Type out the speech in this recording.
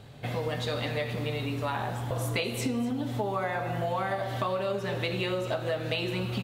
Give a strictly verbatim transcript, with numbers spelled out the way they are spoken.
influential in their communities' lives. Stay tuned for more photos and videos of the amazing people